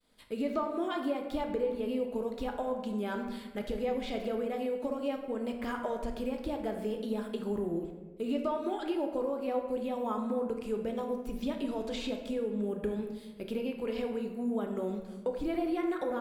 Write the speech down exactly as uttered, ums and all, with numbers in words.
Gĩthomo gĩa kĩambĩrĩria gĩgũkorwo kĩa o nginya, nakĩo gĩa gũcaria wĩra gĩgũkorwo gĩa kuoneka o ta kĩrĩa kĩa ngathĩ ya igũrũ. Gĩthomo gĩgũkorwo gĩa ũkũria wa mũndũ kĩũmbe na gũtithia ihoto cia kĩũmũndũ, kĩrĩa gĩkũrehe ũiguano, ũkirĩrĩria na ũra